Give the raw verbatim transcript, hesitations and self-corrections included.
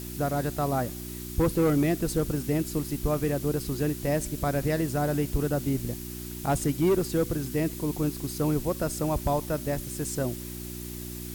da Rádio Atalaia. Posteriormente, o senhor presidente solicitou a vereadora Suzane Teske para realizar a leitura da Bíblia. A seguir, o senhor presidente colocou em discussão e votação a pauta desta sessão.